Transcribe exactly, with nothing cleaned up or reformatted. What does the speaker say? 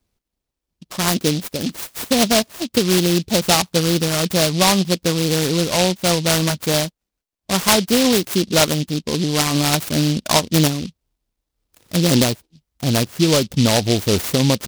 prank instance to really piss off the reader or to wrong with the reader. It was also very much a, well, how do we keep loving people who wrong us? And, you know, again, like, and I feel like novels are so much